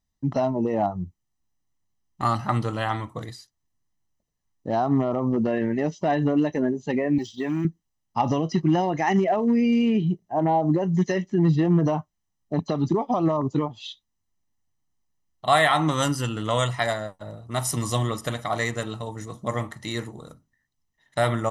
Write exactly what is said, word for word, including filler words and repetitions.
انت عامل ايه يا عم؟ اه، الحمد لله يا عم كويس. يا عم يا رب دايما يا اسطى، عايز اقول لك انا لسه جاي من الجيم. عضلاتي كلها وجعاني قوي. انا بجد تعبت من الجيم ده. انت بتروح ولا ما بتروحش؟ اه يا عم بنزل اللي هو الحاجة، نفس النظام اللي قلت لك عليه ده، اللي هو مش بتمرن كتير وفاهم اللي